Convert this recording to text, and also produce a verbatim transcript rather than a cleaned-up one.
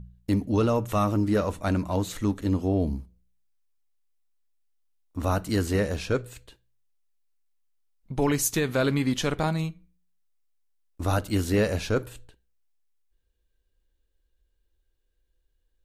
Im Urlaub waren wir auf einem Ausflug in Rom. Wart ihr sehr erschöpft? Boli ste veľmi vyčerpaní? Wart ihr sehr erschöpft?